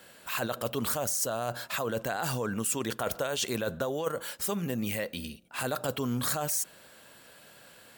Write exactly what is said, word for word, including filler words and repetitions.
حلقة خاصة حول تأهل نسور قرطاج إلى الدور ثمن النهائي. حلقة خاصة